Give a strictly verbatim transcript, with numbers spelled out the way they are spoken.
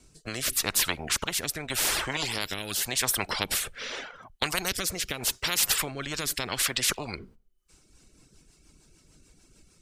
nichts erzwingen. Sprich aus dem Gefühl heraus, nicht aus dem Kopf. Und wenn etwas nicht ganz passt, formulier das dann auch für dich um.